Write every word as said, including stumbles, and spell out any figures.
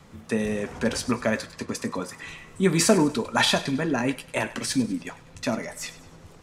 per sbloccare tutte queste cose. Io vi saluto, lasciate un bel like e al prossimo video. Ciao ragazzi.